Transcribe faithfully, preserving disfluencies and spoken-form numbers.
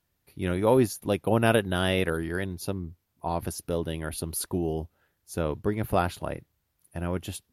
You know, you always like going out at night, or you're in some office building or some school. So bring a flashlight. And I would just